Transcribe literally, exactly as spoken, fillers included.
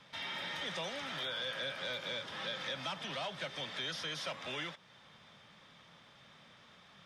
Então, é, é, é, é natural que aconteça esse apoio.